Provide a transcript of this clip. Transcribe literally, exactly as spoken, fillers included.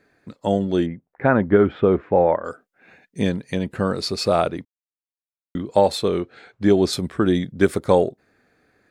only kind of go so far in, in current society. We also deal with some pretty difficult